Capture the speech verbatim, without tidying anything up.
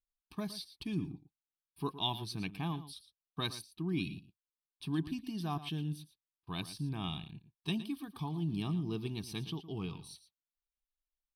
press two. For Office and Accounts, press three. To repeat these options, press nine. Thank you for calling Young Living Essential Oils.